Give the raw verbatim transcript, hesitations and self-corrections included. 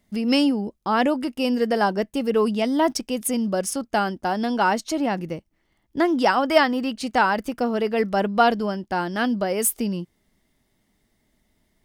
ವಿಮೆಯು ಆರೋಗ್ಯ ಕೇಂದ್ರದಲ್ ಅಗತ್ಯವಿರೋ ಎಲ್ಲಾ ಚಿಕಿತ್ಸೆನ್ ಬರ್ಸುತ್ತ ಅಂತ ನಂಗ್ ಆಶ್ಚರ್ಯ ಆಗಿದೆ. ನಂಗ್ ಯಾವ್ದೇ ಅನಿರೀಕ್ಷಿತ ಆರ್ಥಿಕ ಹೊರೆಗಳ್ ಬರ್ಬಾರ್ದು ಅಂತ ನಾನ್ ಬಯಸ್ತೀನಿ.